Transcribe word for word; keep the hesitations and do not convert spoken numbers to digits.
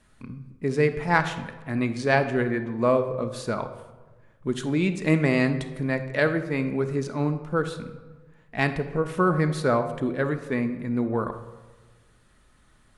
is a passionate and exaggerated love of self, which leads a man to connect everything with his own person and to prefer himself to everything in the world.